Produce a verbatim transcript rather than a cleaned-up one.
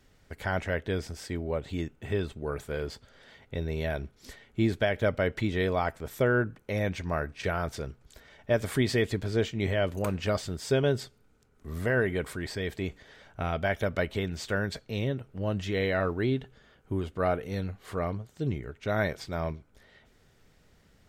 the contract is and see what he his worth is in the end. He's backed up by P J Locke the third and Jamar Johnson. At the free safety position, you have one Justin Simmons, very good free safety, uh, backed up by Caden Stearns, and one J A R Reed, who was brought in from the New York Giants. Now,